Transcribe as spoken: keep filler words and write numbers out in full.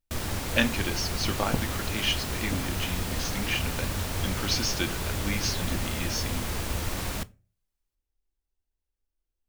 Encetus survived the Cretaceous-Paleogene extinction event and persisted at least into the Eocene.